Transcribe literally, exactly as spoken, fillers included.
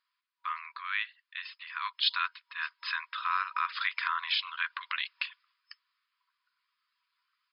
Bangui ist die Hauptstadt der Zentralafrikanischen Republik.